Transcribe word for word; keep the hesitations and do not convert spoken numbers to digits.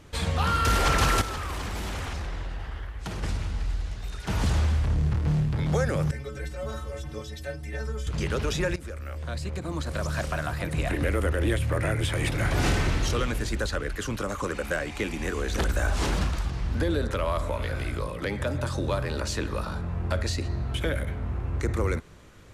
Bueno, tengo tres trabajos, dos están tirados y el otro es ir al infierno. Así que vamos a trabajar para la agencia. Primero debería explorar esa isla. Solo necesita saber que es un trabajo de verdad y que el dinero es de verdad. Dele el trabajo a mi amigo. Le encanta jugar en la selva. ¿A que sí? Sí. ¿Qué problema?